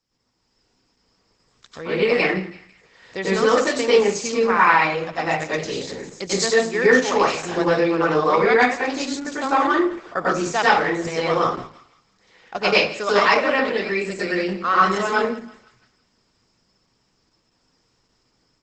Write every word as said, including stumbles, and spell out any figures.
For you again. There's, There's no, no such thing as too high of expectations. It's, it's just your choice on whether you want to lower your expectations for someone or be stubborn and stay alone. Okay, okay so, so I put up an agree disagree on this one.